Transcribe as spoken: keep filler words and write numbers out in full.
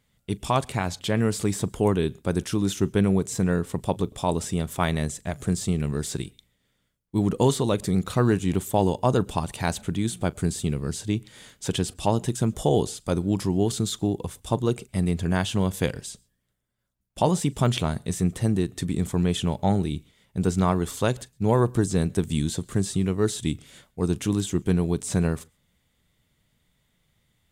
a podcast generously supported by the Julius Rabinowitz Center for Public Policy and Finance at Princeton University. We would also like to encourage you to follow other podcasts produced by Princeton University, such as Politics and Polls by the Woodrow Wilson School of Public and International Affairs. Policy Punchline is intended to be informational only and does not reflect nor represent the views of Princeton University or the Julius Rabinowitz Center.